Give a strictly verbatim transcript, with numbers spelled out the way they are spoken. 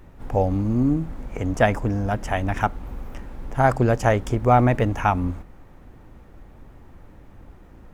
ผมเห็นใจคุณรัชชัยนะครับถ้าคุณรัชชัยคิดว่าไม่เป็นธรรม